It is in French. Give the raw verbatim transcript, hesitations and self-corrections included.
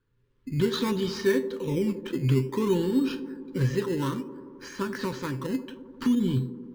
deux cent dix-sept route de Collonges, zéro un, cinq cent cinquante Pougny.